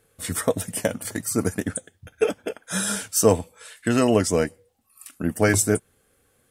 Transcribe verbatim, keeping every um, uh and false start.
You probably can't fix it anyway. So here's what it looks like. Replaced it.